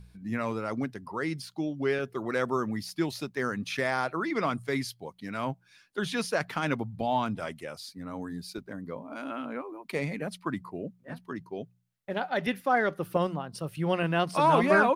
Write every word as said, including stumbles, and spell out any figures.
you know, that I went to grade school with or whatever, and we still sit there and chat, or even on Facebook, you know, there's just that kind of a bond, I guess, you know, where you sit there and go, uh, okay, hey, that's pretty cool. Yeah. That's pretty cool. And I, I did fire up the phone line. So if you want to announce the oh, number, yeah,